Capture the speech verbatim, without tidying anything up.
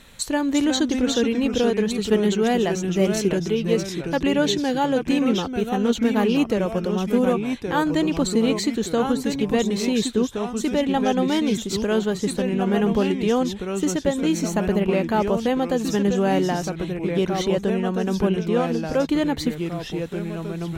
Στραμ δήλωσε ότι η προσωρινή πρόεδρος της Βενεζουέλας, Δέλση Ροντρίγκες, θα πληρώσει μεγάλο τίμημα, πιθανώς μεγαλύτερο από το Μαδούρο, αν δεν υποστηρίξει τους στόχους της κυβέρνησής του, συμπεριλαμβανομένης της πρόσβασης των Ηνωμένων Πολιτειών στις επενδύσεις στα πετρελαιακά αποθέματα της Βενεζουέλας. Η γερουσία των Ηνωμένων Πολιτειών πρόκειται να ψηφίσει.